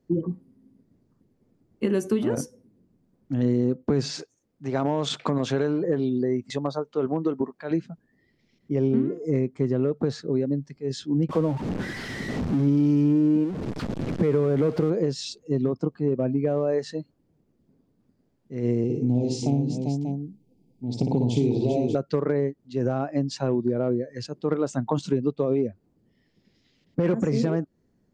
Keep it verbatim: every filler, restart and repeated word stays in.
Bien. ¿Y los A ver, tuyos? eh, pues digamos, conocer el, el edificio más alto del mundo, el Burj Khalifa, y el Mm, eh, que ya lo, pues obviamente que es un icono. Y, pero el otro es el otro que va ligado a ese, eh, No es tan, no es tan, no es tan conocido, es es la la torre Jeddah en Saudi Arabia. Esa torre la están construyendo todavía, pero ¿Ah, sí? precisamente